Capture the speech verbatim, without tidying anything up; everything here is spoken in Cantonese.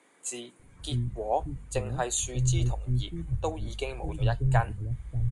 字，結果淨係樹枝同葉都已經冇咗一根